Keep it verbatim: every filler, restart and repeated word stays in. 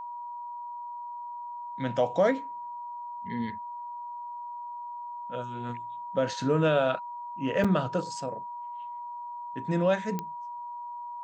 من توقعي. امم. آه، برشلونة يا اما هتخسر اتنين واحد،